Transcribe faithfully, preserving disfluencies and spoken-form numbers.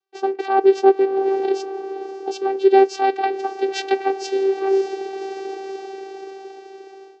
Von Kabelverbindungen ist, muss man jederzeit einfach den Stecker ziehen können.